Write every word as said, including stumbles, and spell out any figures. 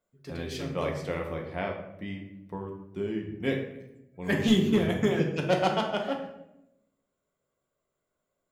to and do then she'd like start off like "Happy birthday, Nick." yeah.